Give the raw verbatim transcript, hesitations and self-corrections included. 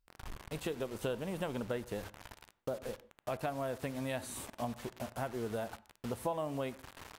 He chipped up the third man. He was never going to beat it. But it, I came away thinking, yes, I'm happy with that. But the following week,